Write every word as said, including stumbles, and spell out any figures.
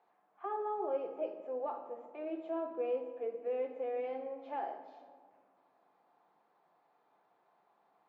How long will it take to walk to Spiritual Grace Presbyterian Church?